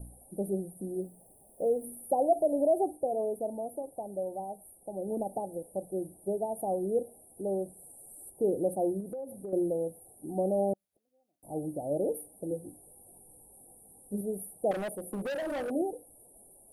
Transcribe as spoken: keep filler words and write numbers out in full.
Entonces sí, es algo peligroso, pero es hermoso cuando vas como en una tarde, porque llegas a oír los, ¿qué? los aullidos de los monos aulladores. Entonces es hermoso. Si llegas a venir,